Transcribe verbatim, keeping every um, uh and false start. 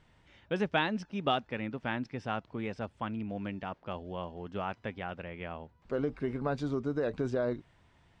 वैसे फैंस की बात करें तो फैंस के साथ कोई ऐसा फनी मोमेंट आपका हुआ हो जो आज तक याद रह गया हो? पहले क्रिकेट मैचेस होते थे, एक्टर्स जाए